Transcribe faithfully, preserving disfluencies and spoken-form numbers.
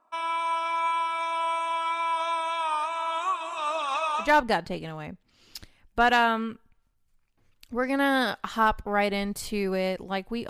The job got taken away. But um, we're going to hop right into it like we